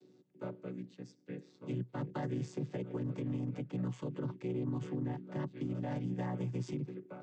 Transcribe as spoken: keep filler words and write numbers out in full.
Papa dice spesso. El Papa dice frecuentemente que nosotros queremos una capilaridad, es decir,